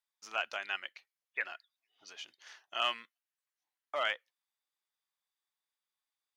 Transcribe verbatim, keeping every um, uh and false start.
that dynamic in that position. Um, all right.